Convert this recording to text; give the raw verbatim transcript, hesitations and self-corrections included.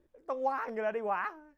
ต้องว่างอยู่แล้วดิวะ